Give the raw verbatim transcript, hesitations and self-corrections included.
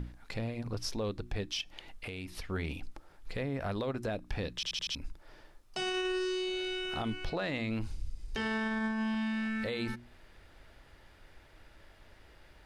Okay, let's load the pitch A three. Okay, I loaded that pitch. I'm playing A